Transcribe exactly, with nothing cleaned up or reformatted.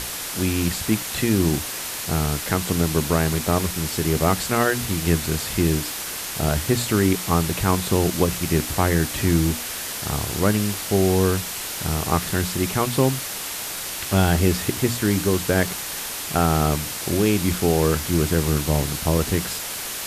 We speak to uh, Councilmember Brian McDonald from the City of Oxnard. He gives us his uh, history on the council, what he did prior to uh, running for uh, Oxnard City Council. Uh, his history goes back uh, way before he was ever involved in politics.